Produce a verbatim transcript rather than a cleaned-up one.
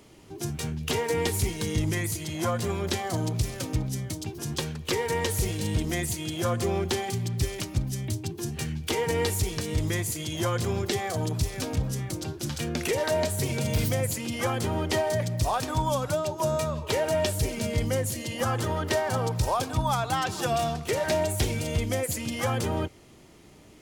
Kérésìmesì ọdún dé o. Kérésìmesì ọdún dé. Kérésìmesì ọdún dé o. Kérésìmesì ọdún dé. Ọdún olówó. Kérésìmesì ọdún dé o. Ọdún aláṣọ. Kérésìmesì ọdún dé.